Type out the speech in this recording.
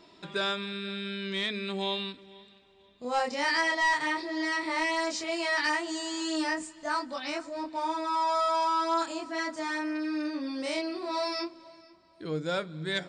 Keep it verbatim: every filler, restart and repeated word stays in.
منهم وجعل أهلها شيعا يستضعف طائفة منهم يذبح